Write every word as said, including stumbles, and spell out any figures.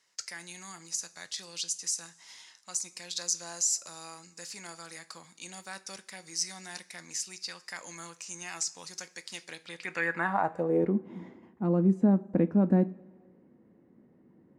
tkaninu a mne sa páčilo, že ste sa vlastne každá z vás uh, definovali ako inovátorka, vizionárka, mysliteľka, umelkyňa a spolu to tak pekne preplietli do jedného ateliéru. Ale vy sa prekladáte